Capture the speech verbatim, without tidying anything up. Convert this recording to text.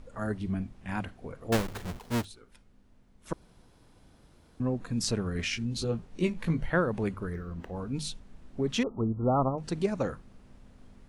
argument adequate or conclusive. For general considerations of incomparably greater importance, which it leaves out altogether.